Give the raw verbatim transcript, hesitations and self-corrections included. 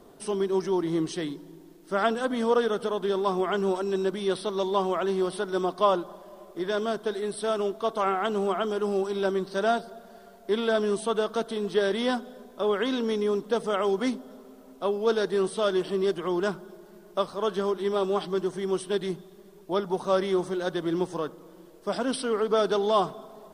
من أجورهم شيء. فعن أبي هريرة رضي الله عنه أن النبي صلى الله عليه وسلم قال: إذا مات الإنسان انقطع عنه عمله إلا من ثلاث: إلا من صدقة جارية أو علم ينتفع به أو ولد صالح يدعو له. أخرجه الإمام أحمد في مسنده والبخاري في الأدب المفرد. فاحرصوا عباد الله